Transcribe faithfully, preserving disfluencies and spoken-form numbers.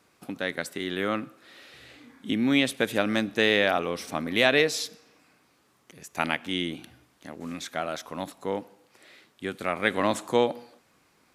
Junta de Castilla y León, y muy especialmente a los familiares que están aquí, que algunas caras conozco y otras reconozco,